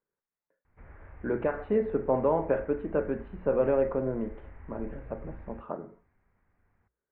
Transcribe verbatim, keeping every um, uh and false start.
Le quartier, cependant, perd petit à petit sa valeur économique, malgré sa place centrale.